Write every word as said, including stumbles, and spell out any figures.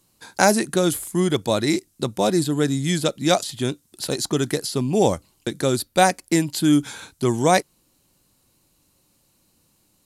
As it goes through the body, the body's already used up the oxygen, so it's got to get some more. It goes back into the right